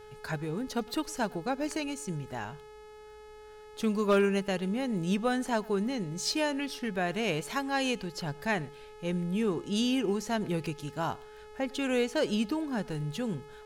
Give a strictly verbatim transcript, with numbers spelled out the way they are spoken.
가벼운 접촉사고가 발생했습니다. 중국 언론에 따르면 이번 사고는 시안을 출발해 상하이에 도착한 엠유 이일오삼 여객기가 활주로에서 이동하던 중